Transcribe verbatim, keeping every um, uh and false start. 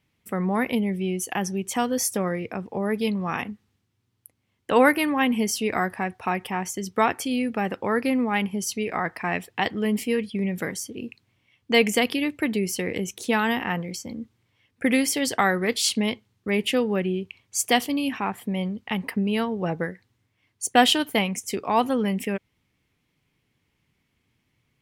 for more interviews as we tell the story of Oregon wine. The Oregon Wine History Archive podcast is brought to you by the Oregon Wine History Archive at Linfield University. The executive producer is Kiana Anderson. Producers are Rich Schmidt, Rachel Woody, Stephanie Hoffman, and Camille Weber. Special thanks to all the Linfield